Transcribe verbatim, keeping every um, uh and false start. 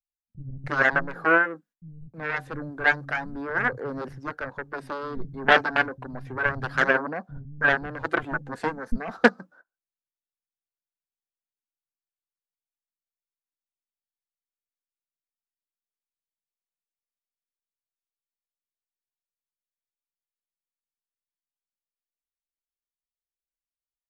que a lo mejor no va a ser un gran cambio, en el sentido que a lo mejor puede ser igual de malo como si hubieran dejado uno, pero al menos nosotros lo pusimos, ¿no?